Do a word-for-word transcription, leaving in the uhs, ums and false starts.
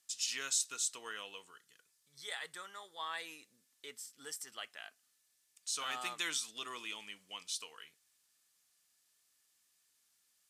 just the story all over again. Yeah, I don't know why it's listed like that. So um, I think there's literally only one story.